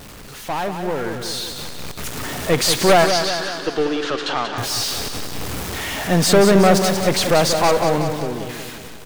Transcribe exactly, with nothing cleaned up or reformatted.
Five words express the belief of Thomas. And so they must express our own belief.